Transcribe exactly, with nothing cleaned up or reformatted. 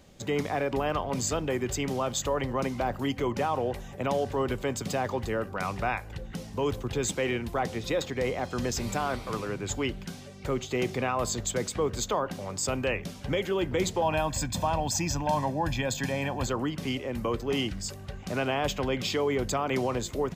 game at Atlanta on Sunday, the team will have starting running back Rico Dowdle and All-Pro defensive tackle Derek Brown back. Both participated in practice yesterday after missing time earlier this week. Coach Dave Canales expects both to start on Sunday. Major League Baseball announced its final season-long awards yesterday, and it was a repeat in both leagues. In the National League, Shohei Ohtani won his fourth